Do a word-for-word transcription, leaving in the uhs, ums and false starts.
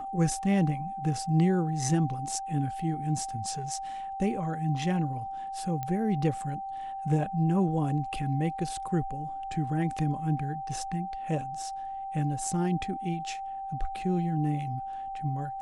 Notwithstanding this near resemblance in a few instances, they are in general so very different that no one can make a scruple to rank them under distinct heads, and assign to each a peculiar name to mark